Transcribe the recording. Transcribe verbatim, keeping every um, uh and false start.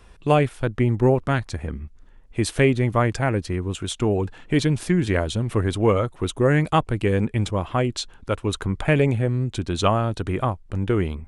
Life had been brought back to him. His fading vitality was restored. His enthusiasm for his work was growing up again into a height that was compelling him to desire to be up and doing.